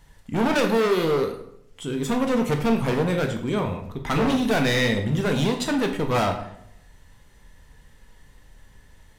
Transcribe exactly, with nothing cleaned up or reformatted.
요번에 그 저기 선거제도 개편 관련해 가지고요. 그 방미 기간에 민주당 이해찬 대표가